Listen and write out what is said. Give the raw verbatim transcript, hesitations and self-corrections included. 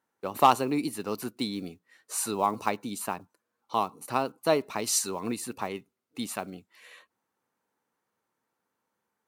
有发生率一直都是第一名，死亡排第三。好，他在排死亡率是排第三名。